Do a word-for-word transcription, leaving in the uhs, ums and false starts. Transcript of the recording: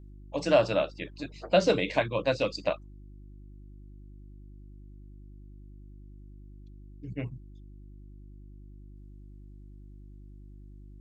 我知道知道，就就但是没看过，但是我知道。